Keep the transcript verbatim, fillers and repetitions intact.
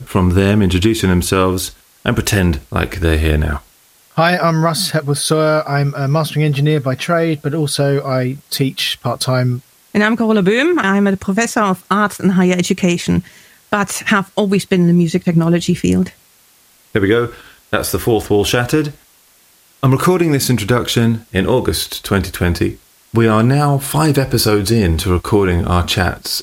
from them introducing themselves and pretend like they're here now. Hi, I'm Russ Hepworth-Sawyer. I'm a mastering engineer by trade, but also I teach part-time. And I'm Carola Boom. I'm a professor of art and higher education, but have always been in the music technology field. There we go. That's the fourth wall shattered. I'm recording this introduction in August twenty twenty. We are now five episodes in to recording our chats